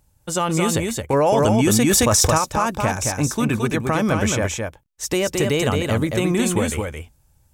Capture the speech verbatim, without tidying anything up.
Amazon Music, Music, where all, where the, all music the music plus, plus top podcasts, podcasts included, included with your Prime, with your Prime membership. membership. Stay up Stay to date, up to date on, on everything, everything newsworthy. newsworthy.